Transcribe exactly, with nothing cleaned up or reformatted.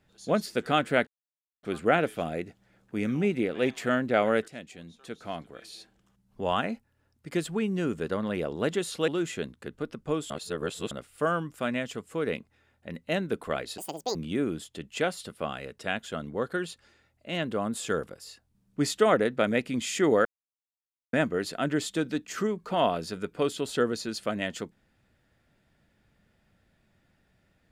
Once the contract was ratified, we immediately turned our attention to Congress. Why? Because we knew that only a legislative solution could put the Postal Service on a firm financial footing and end the crisis that is being used to justify a tax on workers and on service. We started by making sure members understood the true cause of the Postal Service's financial